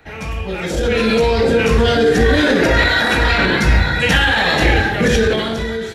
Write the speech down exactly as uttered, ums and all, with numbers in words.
With the Shipping Boys Democratic Committee.